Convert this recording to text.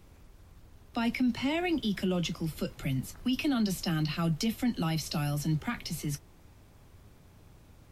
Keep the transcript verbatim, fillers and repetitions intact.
By comparing ecological footprints, we can understand how different lifestyles and practices